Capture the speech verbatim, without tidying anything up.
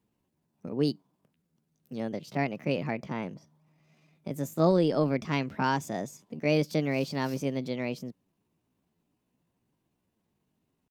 or weak. You know, they're starting to create hard times. It's a slowly over time process. The Greatest Generation, obviously, and the generations